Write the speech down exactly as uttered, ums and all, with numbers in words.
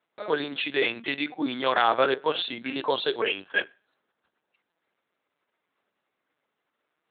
con l'incidente di cui ignorava le possibili conseguenze.